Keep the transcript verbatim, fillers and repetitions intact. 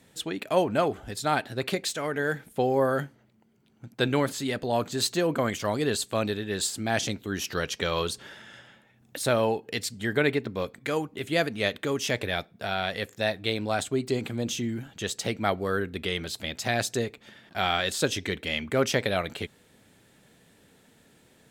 this week. Oh, no, it's not. The Kickstarter for the North Sea Epilogues is still going strong. It is funded. It is smashing through stretch goals. So it's you're going to get the book. Go if you haven't yet, go check it out. Uh, if that game last week didn't convince you, just take my word. The game is fantastic. Uh, it's such a good game. Go check it out and kick.